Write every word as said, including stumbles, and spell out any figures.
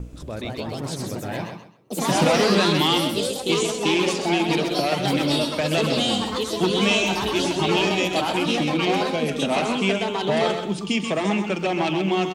अखबारी कॉन्फ्रेंस में बताया इसरारुल रहमान इस केस में गिरफ्तार होने वाला पहला मुलजिम, उसने इस हमले में अपनी शमूलियत का एतराफ़ किया और उसकी फराहम करदा मालूमात